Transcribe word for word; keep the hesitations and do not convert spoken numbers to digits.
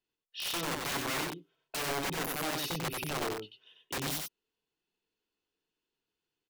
Sean Connery a eu une formation de philologue et